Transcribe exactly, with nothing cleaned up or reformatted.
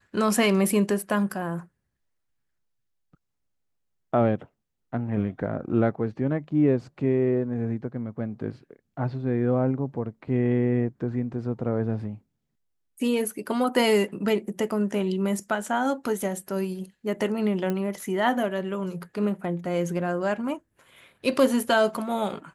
No sé, me siento estancada. A ver, Angélica, la cuestión aquí es que necesito que me cuentes, ¿ha sucedido algo? ¿Por qué te sientes otra vez así? Sí, es que como te, ve- te conté el mes pasado, pues ya estoy, ya terminé la universidad, ahora lo único que me falta es graduarme y pues he estado como